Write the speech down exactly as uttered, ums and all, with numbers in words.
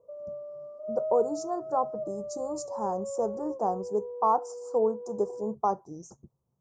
The original property changed hands several times with parts sold to different parties.